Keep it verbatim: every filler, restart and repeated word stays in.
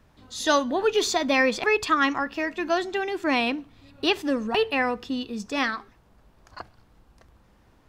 So what we just said there is every time our character goes into a new frame, if the right arrow key is down,